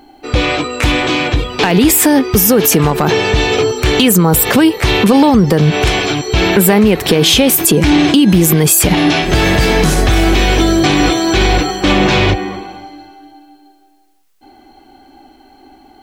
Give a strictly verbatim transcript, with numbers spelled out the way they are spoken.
Алиса Зотимова. Из Москвы в Лондон. Заметки о счастье и бизнесе.